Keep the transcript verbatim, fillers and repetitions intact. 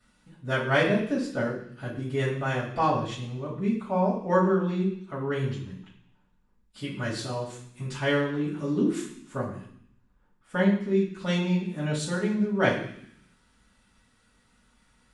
that right at the start, I begin by abolishing what we call orderly arrangement. Keep myself entirely aloof from it, frankly claiming and asserting the right